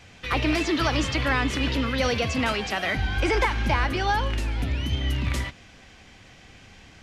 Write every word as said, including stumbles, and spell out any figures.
I convinced him to let me stick around so we can really get to know each other. Isn't that fabulous?